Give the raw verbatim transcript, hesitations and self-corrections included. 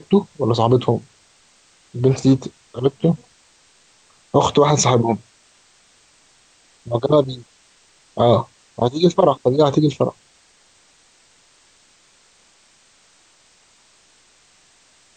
أخته ولا صاحبتهم؟ البنت دي قريبته؟ أخت واحد صاحبهم. معجبة بيه. اه. هتيجي الفرح، طبيعي هتيجي الفرح.